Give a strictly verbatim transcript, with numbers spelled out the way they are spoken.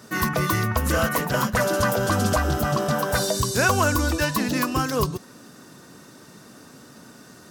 enwelu ndị jiri mmalụ